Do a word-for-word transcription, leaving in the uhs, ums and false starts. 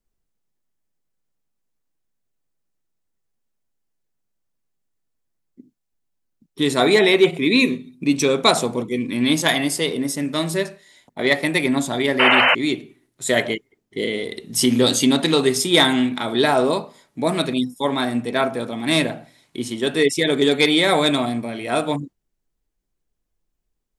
Que sabía leer y escribir, dicho de paso, porque en en esa, en ese, en ese entonces había gente que no sabía leer y escribir. O sea que, que si, lo- si no te lo decían hablado, vos no tenías forma de enterarte de otra manera. Y si yo te decía lo que yo quería, bueno, en realidad vos...